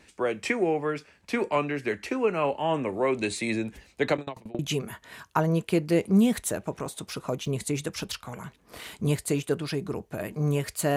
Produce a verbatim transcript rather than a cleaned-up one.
spread, two overs, two unders. They're two and oh on the road this season. They're coming off of... Widzimy, ale niekiedy nie chce po prostu przychodzić, nie chce iść do przedszkola, nie chce iść do dużej grupy, nie chce